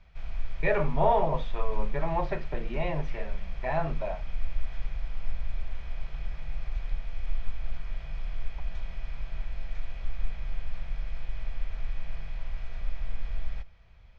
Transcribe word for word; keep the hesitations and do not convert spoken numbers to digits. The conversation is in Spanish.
Qué hermoso, qué hermosa experiencia, me encanta.